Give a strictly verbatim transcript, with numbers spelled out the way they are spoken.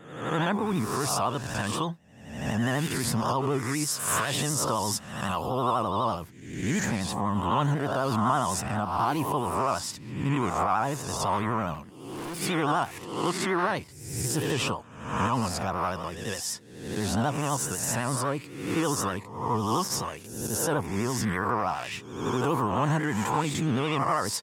Remember when you first saw the potential? And then through some elbow grease, fresh installs, and a whole lot of love, you transformed one hundred thousand miles and a body full of rust into a drive that's all your own. Look to your left, look to your right. It's official. No one's got a ride like this. There's nothing else that sounds like, feels like, or looks like the set of wheels in your garage. With over one hundred twenty-two million parts,